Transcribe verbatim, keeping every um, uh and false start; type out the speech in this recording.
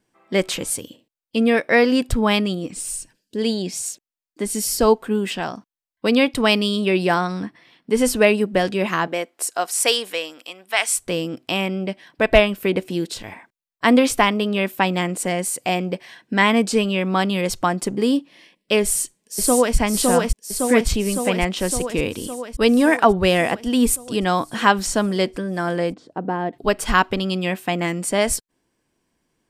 literacy. In your early twenties, please, this is so crucial. When you're twenty, you're young. This is where you build your habits of saving, investing, and preparing for the future. Understanding your finances and managing your money responsibly is so essential so, so, for achieving so, financial so, security. So, so, when you're aware, at least, you know, have some little knowledge about what's happening in your finances,